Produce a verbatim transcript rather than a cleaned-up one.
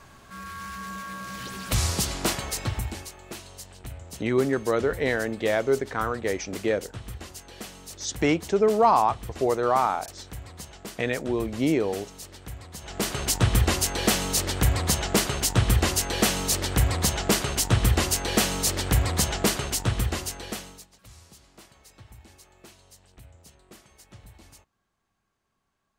You and your brother Aaron gather the congregation together. Speak to the rock before their eyes, and it will yield